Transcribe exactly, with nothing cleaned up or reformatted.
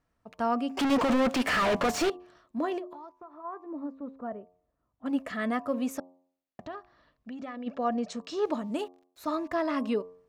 हप्ताअघि किनेको रोटी खाएपछि मैले असहज महसुस गरेँ अनि खानाको विषयबाट बिरामी पर्नेछु कि भन्ने शङ्का लाग्यो।